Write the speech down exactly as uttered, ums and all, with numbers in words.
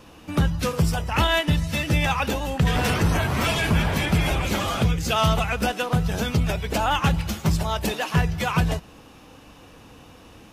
درست عين الدنيا علومه زارع بذرة همه بقاعك اصوات الحق على